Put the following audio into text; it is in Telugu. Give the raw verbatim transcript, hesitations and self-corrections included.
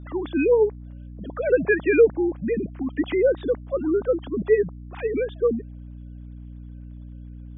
రోజుల్లో దుకాణం తెరిచేలోపు నేను పూర్తి చేయాల్సిన పనులు తలుచుకుంటే భయం వేస్తోంది.